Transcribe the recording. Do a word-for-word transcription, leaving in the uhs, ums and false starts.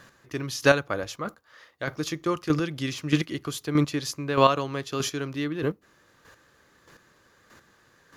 Sizlerle paylaşmak. Yaklaşık dört yıldır girişimcilik ekosistemin içerisinde var olmaya çalışıyorum diyebilirim.